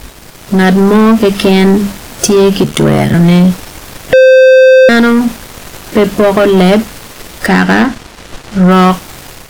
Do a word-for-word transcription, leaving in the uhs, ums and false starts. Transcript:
ng'at mo keken tie kitwerone. Ano pe poko lep, kara, rock,